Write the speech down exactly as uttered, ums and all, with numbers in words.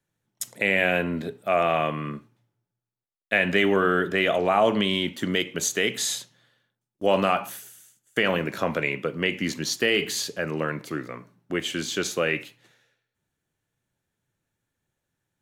and um, and they were they allowed me to make mistakes while not f- failing the company, but make these mistakes and learn through them, which is just like